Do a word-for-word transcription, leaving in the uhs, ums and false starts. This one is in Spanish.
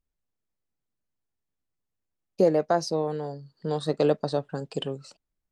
¿Qué le pasó? No, no sé qué le pasó a Frankie Ruiz.